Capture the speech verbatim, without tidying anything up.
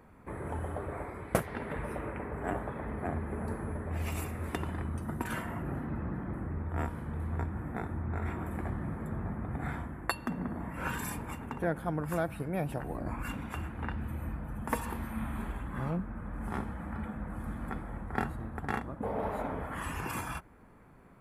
这样看不出来平面效果呀。嗯。